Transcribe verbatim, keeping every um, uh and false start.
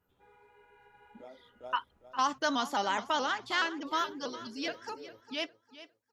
tahta masalar falan, kendi mangalımızı yakıp yep, yep